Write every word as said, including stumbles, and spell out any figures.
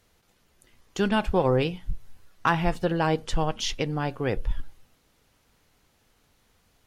Do not worry, I have the light torch in my grip.